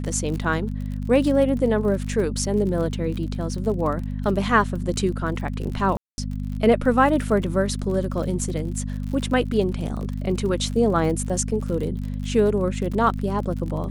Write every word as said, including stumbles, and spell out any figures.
at the same time, regulated the number of troops and the military details of the war on behalf of the two contracting powers, and it provided for diverse political incidents which might be entailed, and to which the alliance thus concluded should or should not be applicable